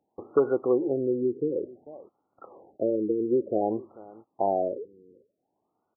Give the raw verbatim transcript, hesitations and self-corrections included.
physically in the U K. And then you can uh,